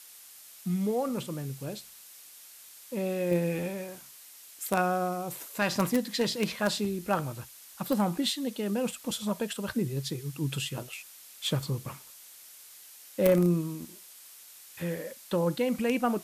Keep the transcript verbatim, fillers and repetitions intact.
μόνο στο main quest, ε, θα, θα αισθανθεί ότι ξέρεις, έχει χάσει πράγματα. Αυτό θα μου πεις είναι και μέρος του πώς θα να παίξει το παιχνίδι, έτσι, ούτως ή άλλως, σε αυτό το πράγμα. Ε, ε, το gameplay είπαμε ότι